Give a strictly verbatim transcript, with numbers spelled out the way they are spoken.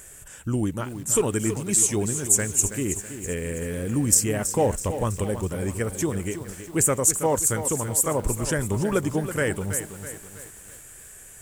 lui, ma sono delle dimissioni nel senso che eh, lui si è accorto, a quanto leggo dalle dichiarazioni, che questa task force insomma non stava producendo nulla di concreto, non st-